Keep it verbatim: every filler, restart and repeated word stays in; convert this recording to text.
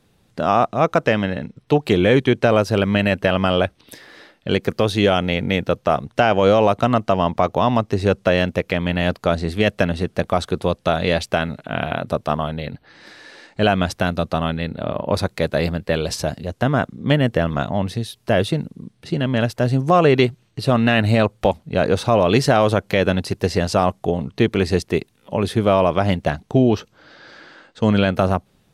Akateeminen tuki löytyy tällaiselle menetelmälle. Eli tosiaan niin, niin tota, tämä voi olla kannattavampaa kuin ammattisijoittajien tekeminen, jotka on siis viettänyt sitten kaksikymmentä vuotta iästään ää, tota noin niin, elämästään tota noin niin, osakkeita ihmetellessä. Ja tämä menetelmä on siis täysin, siinä mielessä täysin validi. Se on näin helppo ja jos haluaa lisää osakkeita nyt sitten siihen salkkuun, tyypillisesti olisi hyvä olla vähintään kuusi suunnilleen tasa